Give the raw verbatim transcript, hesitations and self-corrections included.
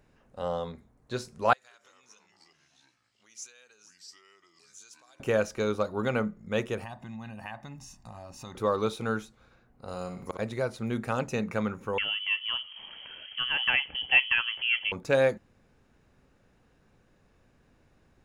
Um, just life happens, and we said as, as this podcast goes, like we're gonna make it happen when it happens. Uh, so to our listeners, um, glad you got some new content coming from tech.